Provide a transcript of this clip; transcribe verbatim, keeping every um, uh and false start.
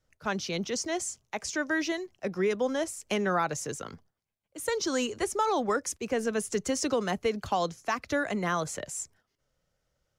conscientiousness, extroversion, agreeableness, and neuroticism. Essentially, this model works because of a statistical method called factor analysis.